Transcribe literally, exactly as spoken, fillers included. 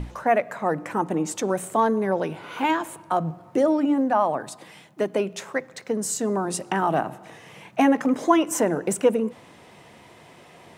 credit card companies to refund nearly half a billion dollars that they tricked consumers out of. And the Complaint Center is giving